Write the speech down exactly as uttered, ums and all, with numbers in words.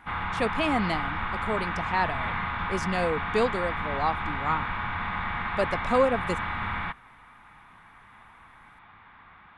Chopin, then, according to Haddo, is no builder of the lofty rhyme, but the poet of the